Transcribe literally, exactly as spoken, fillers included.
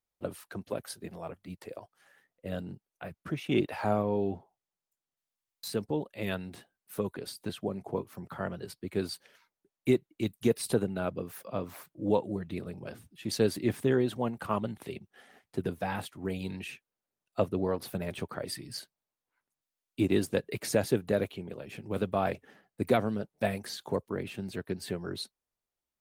of complexity and a lot of detail. And I appreciate how simple and focused this one quote from Carmen is, because it it gets to the nub of, of what we're dealing with. She says, if there is one common theme to the vast range of the world's financial crises, it is that excessive debt accumulation, whether by the government, banks, corporations, or consumers,